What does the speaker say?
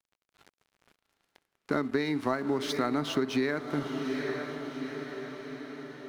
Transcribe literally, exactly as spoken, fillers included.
Também vai mostrar na sua dieta